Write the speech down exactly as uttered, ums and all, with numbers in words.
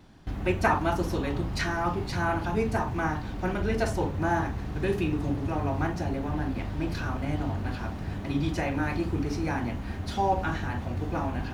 ไปจับมาสดๆเลยทุกเช้าทุกเช้านะครับที่จับมาเพราะมันเลยจะสดมากแล้วด้วยฝีมือของพวกเราเรามั่นใจเลยว่ามันเนี่ยไม่คาวแน่นอนนะครับอันนี้ดีใจมากที่คุณเพชรยาเนี่ยชอบอาหารของพวกเรานะครับ